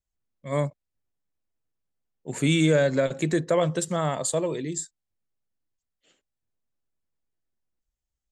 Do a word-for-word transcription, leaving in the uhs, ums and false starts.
اه. وفي آه، لا، اكيد طبعا تسمع اصاله واليسا.